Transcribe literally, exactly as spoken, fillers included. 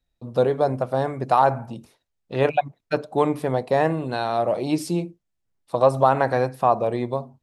الضريبة انت فاهم بتعدي، غير لما انت تكون في مكان آه، رئيسي، فغصب عنك هتدفع ضريبة.